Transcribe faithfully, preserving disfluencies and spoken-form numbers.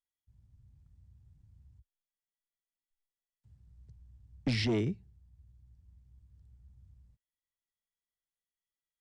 J'ai